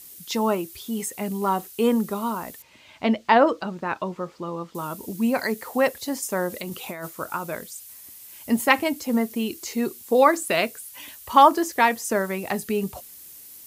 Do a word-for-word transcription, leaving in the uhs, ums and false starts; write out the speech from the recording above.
joy, peace, and love in God. And out of that overflow of love, we are equipped to serve and care for others. In Second Timothy two, four, six, Paul describes serving as being